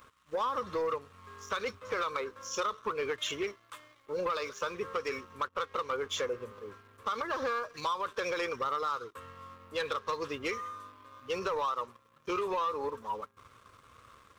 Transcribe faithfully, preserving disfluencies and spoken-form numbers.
வாரந்தோறும் சனிக்கிழமை சிறப்பு நிகழ்ச்சியில் உங்களை சந்திப்பதில் மற்றற்ற மகிழ்ச்சி அடைகின்றேன். தமிழக மாவட்டங்களின் வரலாறு என்ற பகுதியில் இந்த வாரம் திருவாரூர் மாவட்டம்.